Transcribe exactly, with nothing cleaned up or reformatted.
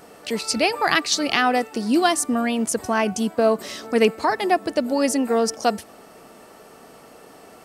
Today we're actually out at the U S Marine Supply Depot, where they partnered up with the Boys and Girls Club